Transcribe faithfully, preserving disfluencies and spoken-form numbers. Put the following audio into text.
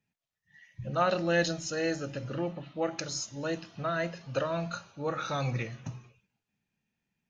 Another legend says that a group of workers late at night, drunk, were hungry.